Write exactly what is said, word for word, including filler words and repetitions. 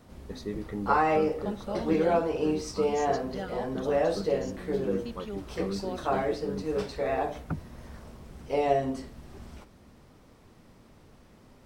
I, we were on the east end, and the west end crew kicked some cars into a track, and